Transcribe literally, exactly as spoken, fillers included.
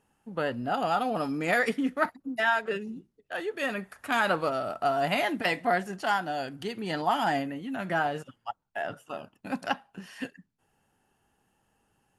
But no, I don't want to marry you right now because you know, you've been a kind of a, a handpicked person trying to get me in line, and you know, guys don't like that. So